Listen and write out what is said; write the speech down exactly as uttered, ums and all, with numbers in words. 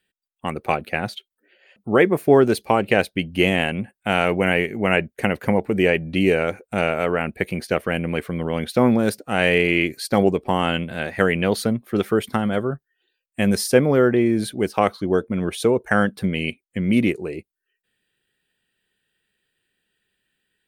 on the podcast. Right before this podcast began, uh, when I when I kind of come up with the idea uh, around picking stuff randomly from the Rolling Stone list, I stumbled upon uh, Harry Nilsson for the first time ever. And the similarities with Hawksley Workman were so apparent to me immediately.